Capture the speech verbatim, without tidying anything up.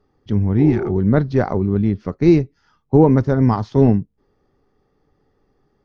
الجمهورية أو المرجع أو الولي الفقيه هو مثلا معصوم.